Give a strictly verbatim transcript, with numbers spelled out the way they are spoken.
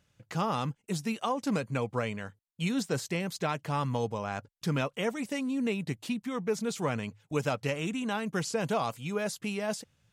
Com is the ultimate no-brainer. Use the Stamps dot com mobile app to mail everything you need to keep your business running with up to eighty-nine percent off U S P S